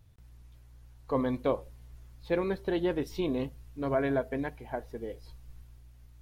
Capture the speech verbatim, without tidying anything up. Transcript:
Comentó: "Ser una estrella de cine, no vale la pena quejarse de eso.